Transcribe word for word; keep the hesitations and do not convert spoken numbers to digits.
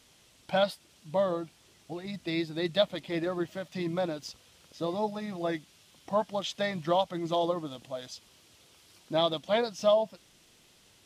pest bird will eat these, and they defecate every fifteen minutes. So they'll leave like purplish stained droppings all over the place. Now the plant itself